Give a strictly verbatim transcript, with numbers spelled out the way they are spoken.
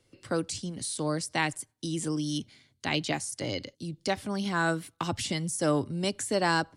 protein source that's easily digested. You definitely have options, so mix it up.